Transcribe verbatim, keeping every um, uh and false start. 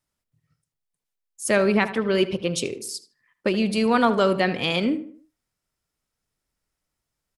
So you have to really pick and choose, but you do want to load them in